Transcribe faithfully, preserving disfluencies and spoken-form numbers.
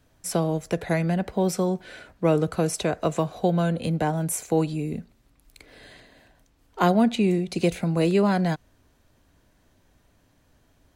solve the perimenopausal roller coaster of a hormone imbalance for you. I want you to get from where you are now